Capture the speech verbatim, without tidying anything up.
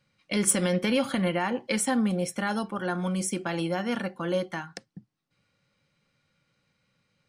El Cementerio General es administrado por la Municipalidad de Recoleta.